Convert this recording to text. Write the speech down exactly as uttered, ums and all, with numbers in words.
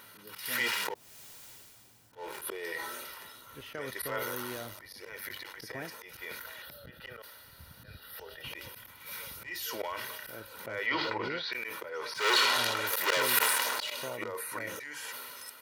Just show us all the, uh, the clamp. This one, uh, you're producing it by yourself. You have, you have reduced